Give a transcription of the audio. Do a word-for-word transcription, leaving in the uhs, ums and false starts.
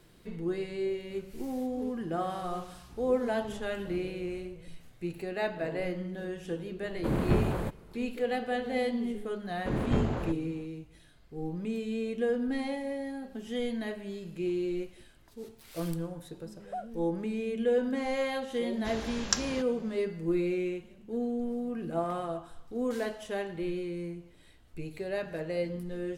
Boué, oula, oh la chalet, pique la baleine, jolie balayée, pique la baleine, il faut naviguer. Aux mille mers, j'ai navigué. Oh, oh non, c'est pas ça. Aux mille mers, j'ai navigué, oh mes bouées, oula, oh la chalet, pique la baleine.